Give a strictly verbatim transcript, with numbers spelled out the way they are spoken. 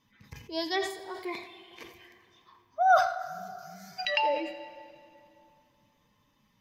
Ya guys, oke. Okay. Uh. Okay.